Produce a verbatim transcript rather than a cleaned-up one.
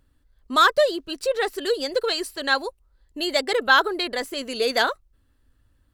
మాతో ఈ పిచ్చి డ్రెస్సులు ఎందుకు వేయిస్తున్నావు? నీ దగ్గర బాగుండే డ్రెస్ ఏదీ లేదా?